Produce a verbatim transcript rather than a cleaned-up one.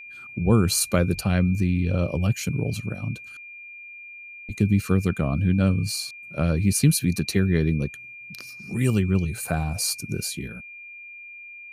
worse by the time the uh, election rolls around. He could be further gone. Who knows? Uh, he seems to be deteriorating like really, really fast this year.